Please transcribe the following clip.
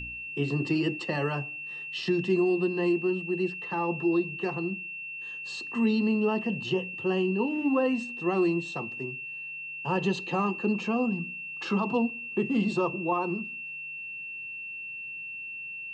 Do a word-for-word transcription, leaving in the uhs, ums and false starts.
Isn't he a terror, shooting all the neighbours with his cowboy gun, screaming like a jet plane, always throwing something? I just can't control him. Trouble, he's a one.